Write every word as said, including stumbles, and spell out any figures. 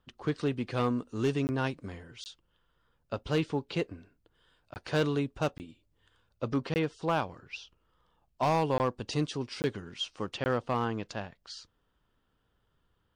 quickly become living nightmares. A playful kitten, a cuddly puppy, a bouquet of flowers, all are potential triggers for terrifying attacks.